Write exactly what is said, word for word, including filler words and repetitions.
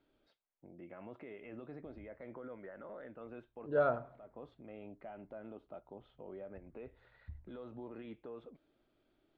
Digamos que es lo que se consigue acá en Colombia, ¿no? Entonces, ¿por qué amo los Ya. tacos? Me encantan los tacos, obviamente. Los burritos.